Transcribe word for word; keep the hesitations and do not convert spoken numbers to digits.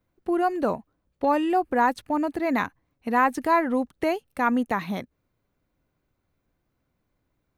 ᱯᱩᱨᱚᱢ ᱫᱚ ᱯᱚᱞᱞᱚᱵᱽ ᱨᱟᱡᱽᱯᱚᱱᱚᱛ ᱨᱮᱱᱟᱜ ᱨᱟᱡᱽᱜᱟᱲ ᱨᱩᱯ ᱛᱮᱭ ᱠᱟᱹᱢᱤ ᱛᱟᱦᱮᱸᱫ ᱾